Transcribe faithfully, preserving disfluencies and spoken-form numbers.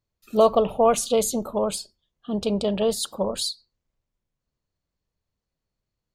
Local horse racing course, Huntington Racecourse.